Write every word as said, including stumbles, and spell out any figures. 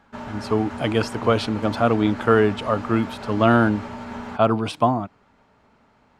And so I guess the question becomes, how do we encourage our groups to learn how to respond?